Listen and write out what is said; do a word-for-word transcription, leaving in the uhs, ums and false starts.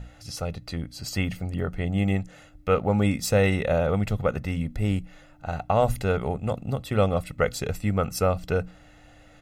has decided to secede from the European Union. But when we say uh, when we talk about the D U P, uh, after or not not too long after Brexit, a few months after